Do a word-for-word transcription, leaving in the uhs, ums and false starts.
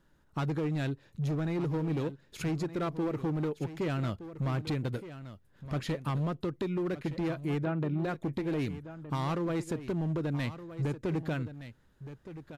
അത് കഴിഞ്ഞാൽ juvenile ഹോമിലോ Sree Chitra power ഹോമിലോ ഒക്കെയാണ് മാറ്റേണ്ടത്. പക്ഷെ അമ്മ തൊട്ടിലൂടെ കിട്ടിയ ഏതാണ്ട് എല്ലാ കുട്ടികളെയും ആറു വയസ്സെത്തും മുമ്പ് തന്നെ ദത്തെടുക്കാൻ